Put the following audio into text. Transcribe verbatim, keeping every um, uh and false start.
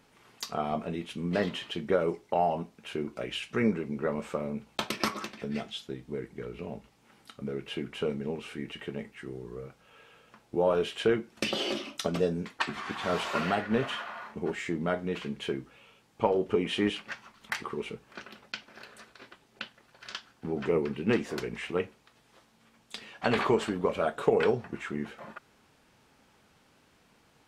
um, and it's meant to go on to a spring-driven gramophone, and that's the where it goes on. And there are two terminals for you to connect your uh, wires to, and then it has a magnet, a horseshoe magnet, and two pole pieces. Of course, will go underneath eventually. And of course we've got our coil, which we've